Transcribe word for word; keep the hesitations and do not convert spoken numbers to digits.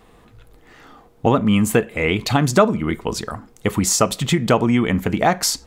Well, it means that A times W equals zero. If we substitute W in for the x,